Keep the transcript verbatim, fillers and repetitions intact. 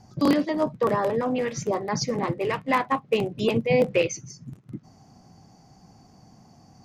Estudios de doctorado en la Universidad Nacional de La Plata, pendiente de tesis.